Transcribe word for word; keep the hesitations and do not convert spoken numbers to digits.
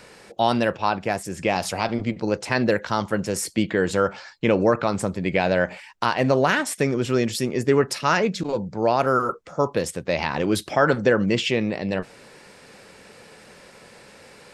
on their podcast as guests, or having people attend their conference as speakers, or, you know, work on something together. Uh, and the last thing that was really interesting is they were tied to a broader purpose that they had. It was part of their mission and their